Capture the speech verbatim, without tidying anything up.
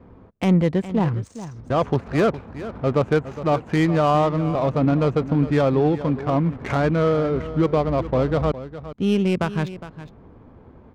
Ende des Lärms. Ja, frustriert. Also dass jetzt nach zehn Jahren Auseinandersetzung, Dialog und Kampf keine spürbaren Erfolge hat. Die Lebacher